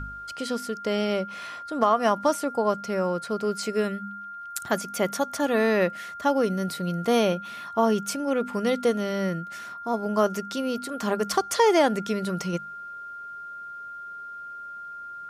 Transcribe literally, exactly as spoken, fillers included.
시키셨을 때 좀 마음이 아팠을 것 같아요. 저도 지금 아직 제 첫 차를 타고 있는 중인데 아, 이 친구를 보낼 때는 아, 뭔가 느낌이 좀 다르고 첫 차에 대한 느낌이 좀 되게